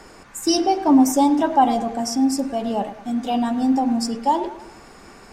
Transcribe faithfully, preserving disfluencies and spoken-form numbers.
Sirve como centro para educación superior, entrenamiento musical